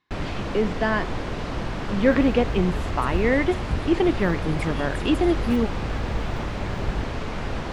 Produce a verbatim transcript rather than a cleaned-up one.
is that you're going to get inspired, even if you're an introvert, even if you